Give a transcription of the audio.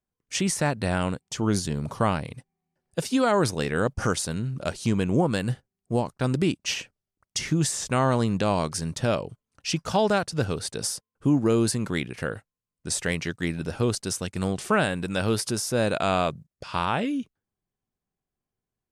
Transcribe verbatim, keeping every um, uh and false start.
She sat down to resume crying. A few hours later, a person, a human woman, walked on the beach, two snarling dogs in tow. She called out to the hostess, who rose and greeted her. The stranger greeted the hostess like an old friend, and the hostess said, uh, hi?